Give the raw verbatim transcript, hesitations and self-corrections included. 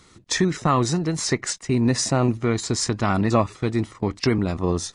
two thousand sixteen Nissan Versa sedan is offered in four trim levels.